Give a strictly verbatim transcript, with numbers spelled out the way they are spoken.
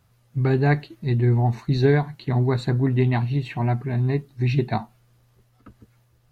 Baddak est devant Freezer qui envoie sa boule d'énergie sur la planète Vegeta.